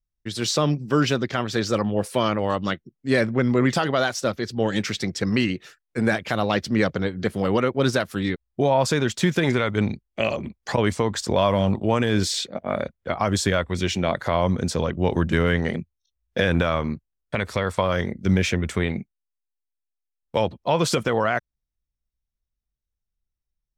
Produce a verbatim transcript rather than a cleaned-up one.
Because there's some version of the conversations that are more fun, or I'm like, yeah, when, when we talk about that stuff, it's more interesting to me, and that kind of lights me up in a different way. What what is that for you? Well, I'll say there's two things that I've been um, probably focused a lot on. One is uh, obviously acquisition dot com, and so like what we're doing, and and um, kind of clarifying the mission between, well, all the stuff that we're